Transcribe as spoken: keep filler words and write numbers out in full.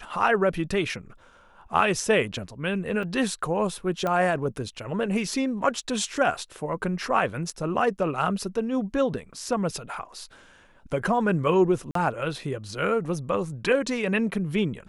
high reputation. I say, gentlemen, in a discourse which I had with this gentleman, he seemed much distressed for a contrivance to light the lamps at the new building, Somerset House. The common mode with ladders, he observed, was both dirty and inconvenient,